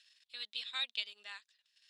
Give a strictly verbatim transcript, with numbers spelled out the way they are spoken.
It would be hard getting back.